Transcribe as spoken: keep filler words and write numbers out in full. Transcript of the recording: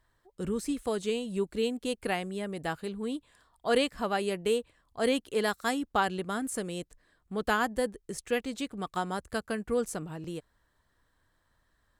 روسی فوجیں یوکرین کے کرائمیا میں داخل ہوئیں اور ایک ہوائی اڈے اور ایک علاقائی پارلیمان سمیت متعدد اسٹریٹجک مقامات کا کنٹرول سنبھال لیا۔